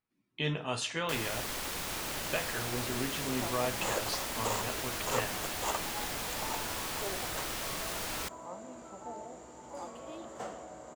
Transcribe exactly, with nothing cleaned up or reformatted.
In Australia, Becker was originally broadcast on Network ten.